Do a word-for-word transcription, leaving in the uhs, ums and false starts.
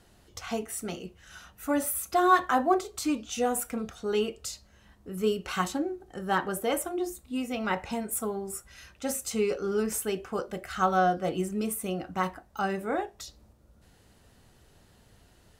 takes me. For a start, I wanted to just complete the pattern that was there. So I'm just using my pencils just to loosely put the color that is missing back over it.